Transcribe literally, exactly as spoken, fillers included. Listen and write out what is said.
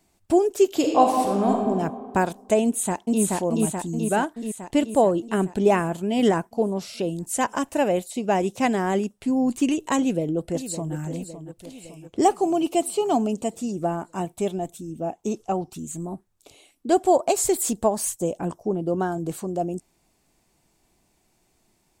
Punti che offrono una partenza informativa per poi ampliarne la conoscenza attraverso i vari canali più utili a livello personale. La comunicazione aumentativa, alternativa e autismo. Dopo essersi poste alcune domande fondamentali